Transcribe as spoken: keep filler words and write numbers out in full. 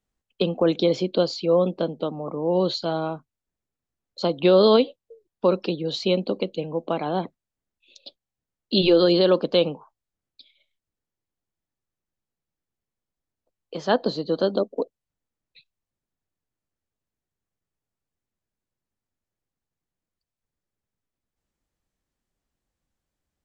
en cualquier situación, tanto amorosa. O sea, yo doy porque yo siento que tengo para dar y yo doy de lo que tengo. Exacto, si tú te das cu-